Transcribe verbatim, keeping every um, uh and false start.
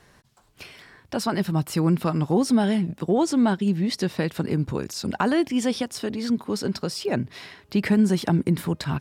Das waren Informationen von Rosemarie, Rosemarie Wüstefeld von Impuls. Und alle, die sich jetzt für diesen Kurs interessieren, die können sich am Infotag